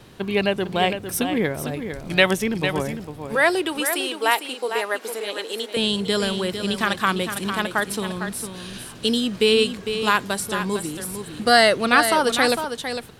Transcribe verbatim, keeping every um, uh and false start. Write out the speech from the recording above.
to be another black another superhero. Black like superhero. You've never seen it before. Never seen it before. Rarely do we Rarely see do we black see people being represented in anything dealing with any kind of comics, any kind of cartoons, any big blockbuster movies. But when I saw the trailer,